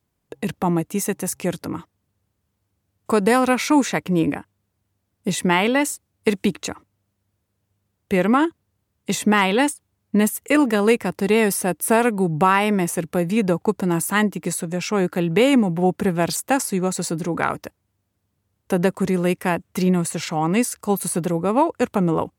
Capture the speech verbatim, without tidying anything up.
ir pamatysite skirtumą. Kodėl rašau šią knygą? Iš meilės ir pykčio. Pirma, iš meilės, nes ilgą laiką turėjusi atsargų, baimės ir pavydo kupiną santykį su viešuoju kalbėjimu, buvau priversta su juo susidraugauti. Tada kurį laiką tryniausi šonais, kol susidraugavau ir pamilau.